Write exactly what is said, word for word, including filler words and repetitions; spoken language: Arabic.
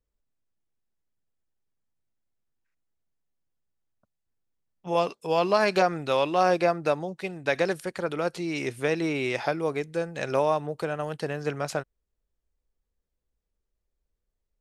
وال- والله جامدة، والله جامدة. ممكن ده جالب فكرة دلوقتي في بالي حلوة جدا، اللي هو ممكن انا وانت ننزل مثلا